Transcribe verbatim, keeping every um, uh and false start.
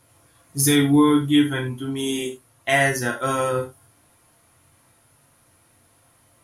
They were given to me as a